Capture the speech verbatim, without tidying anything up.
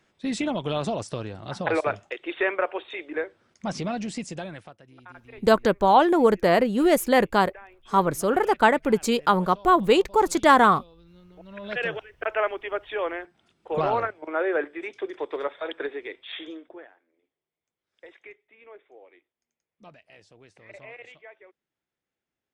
Sì, sì, no, ma quella la so la storia. La so allora, la storia. E ti sembra possibile? Ma sì, ma la giustizia italiana è fatta di... doctor பால்னு ஒருத்தர் யூஎஸ்ல இருக்கார். அவர் சொல்றத கடைப்பிடிச்சு அவங்க அப்பா wait குறைச்சிட்டாராம். Qual è stata la motivazione? Corona non aveva il diritto di fotografare Trezeguet. Cinque anni. E Schettino è fuori. Vabbè, adesso questo... So, so.